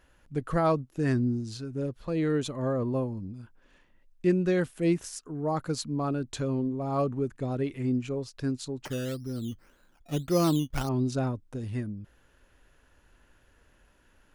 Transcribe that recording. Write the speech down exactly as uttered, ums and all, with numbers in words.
The crowd thins, the players are alone. In their faith's raucous monotone, loud with gaudy angels, tinsel cherubim, a drum pounds out the hymn.